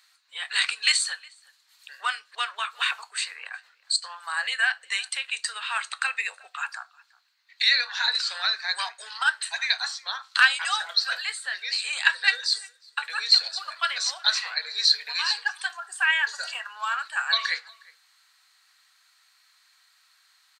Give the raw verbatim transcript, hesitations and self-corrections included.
لكن listen one one waxba ku sheegaya Soomaalida they take it to the heart qalbiga ku qaataan iyaga maxaa ay Soomaalida ka waa ummad adiga asma I know but listen affect affect ku noqonayso asma ay dhageyso dhageyso ay kaftan ma ka saayaan dadkeen muwaananta okay